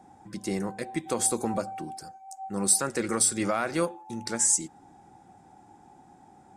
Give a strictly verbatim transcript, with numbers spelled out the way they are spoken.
Pitheno è piuttosto combattuta, nonostante il grosso divario in classifica.